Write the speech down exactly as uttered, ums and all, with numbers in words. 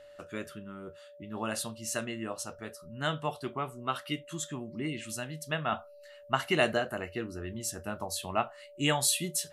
ça peut être une, une relation qui s'améliore, ça peut être n'importe quoi, vous marquez tout ce que vous voulez et je vous invite même à marquer la date à laquelle vous avez mis cette intention-là et ensuite